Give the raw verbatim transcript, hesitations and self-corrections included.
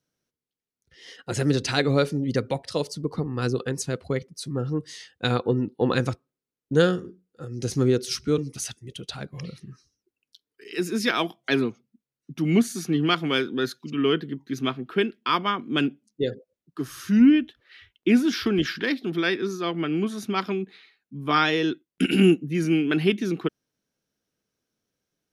Also es hat mir total geholfen, wieder Bock drauf zu bekommen, mal so ein, zwei Projekte zu machen äh, und um einfach, ne, das mal wieder zu spüren. Das hat mir total geholfen. Es ist ja auch, also du musst es nicht machen, weil, weil es gute Leute gibt, die es machen können, aber man ja. gefühlt ist es schon nicht schlecht und vielleicht ist es auch, man muss es machen, weil diesen, man hält diesen